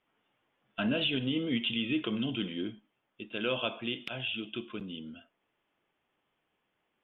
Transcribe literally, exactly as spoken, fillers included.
Un hagionyme utilisé comme nom de lieu est alors appelé hagiotoponyme.